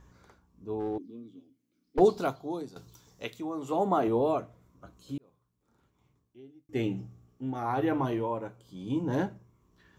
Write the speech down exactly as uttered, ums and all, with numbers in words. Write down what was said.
do, do anzol. Outra coisa é que o anzol maior, aqui, ó, ele tem uma área maior aqui, né?